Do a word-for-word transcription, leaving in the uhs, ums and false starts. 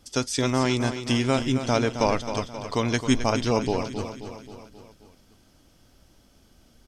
Stazionò inattiva in tale porto, con l'equipaggio a bordo.